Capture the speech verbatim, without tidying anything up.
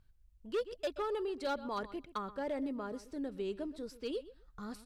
Gig economy job market ఆకారాన్ని మారుస్తున్న వేగం చూస్తే ఆశ్చర్యపోతున్నాను.